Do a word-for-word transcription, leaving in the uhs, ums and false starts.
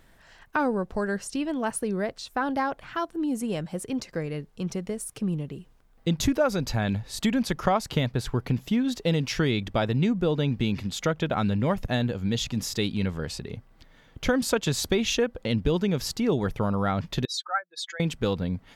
Our reporter Stephen Leslie Rich found out how the museum has integrated into this community. In two thousand ten, students across campus were confused and intrigued by the new building being constructed on the north end of Michigan State University. Terms such as spaceship and building of steel were thrown around to describe the strange building